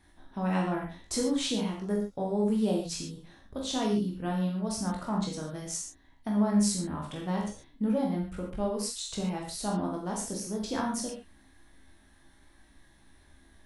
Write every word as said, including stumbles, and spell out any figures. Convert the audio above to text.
However, till she had lived all the eighty, but Shahi Ibrahim was not conscious of this, and when soon after that Nureddin proposed to have some other less docility answered,